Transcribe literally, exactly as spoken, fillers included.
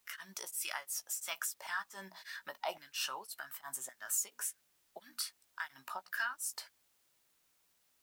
Bekannt ist sie als Sexpertin mit eigenen Shows beim Fernsehsender Six und einem Podcast